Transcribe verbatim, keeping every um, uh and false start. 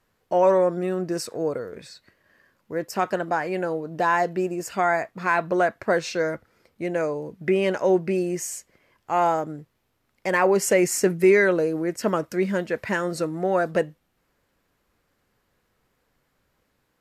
autoimmune disorders. We're talking about, you know, diabetes, heart, high blood pressure, you know, being obese. Um, and I would say severely, we're talking about three hundred pounds or more, but